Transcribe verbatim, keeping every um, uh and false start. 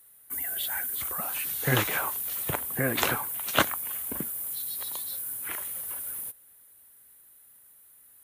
On the other side of this brush. There they go. There they go.